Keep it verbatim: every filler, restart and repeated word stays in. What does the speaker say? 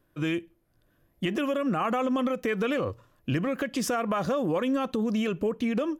எதிர்வரும் நாடாளுமன்ற தேர்தலில் லிபரல் கட்சி சார்பாக ஒரிங்கா தொகுதியில் போட்டியிடும்